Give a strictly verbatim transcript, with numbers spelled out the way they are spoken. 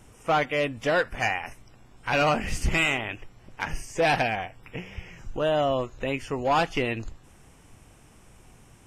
fucking dirt path. I don't understand. I suck. Well, thanks for watching.